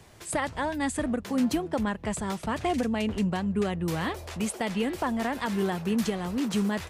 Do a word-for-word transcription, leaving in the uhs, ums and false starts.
Saat Al Nassr berkunjung ke markas Al Fateh bermain imbang dua dua di Stadion Pangeran Abdullah bin Jalawi Jumat